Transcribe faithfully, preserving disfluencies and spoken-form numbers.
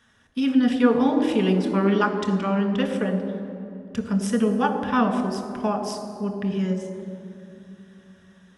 Even if your own feelings were reluctant or indifferent, to consider what powerful supports would be his.